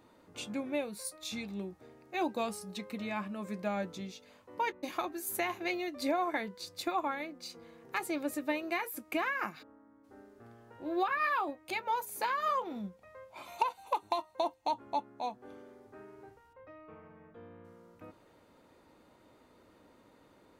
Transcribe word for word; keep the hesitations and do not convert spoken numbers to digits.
Do meu estilo. Eu gosto de criar novidades. Pode, observem o George. George, assim você vai engasgar. Uau, que emoção!